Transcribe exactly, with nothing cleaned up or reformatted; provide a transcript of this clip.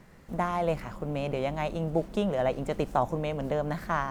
ได้เลยค่ะคุณเมย์เดี๋ยวยังไงอิงบุ๊กกิ้งหรืออะไรอิงจะติดต่อคุณเมย์เหมือนเดิมนะคะ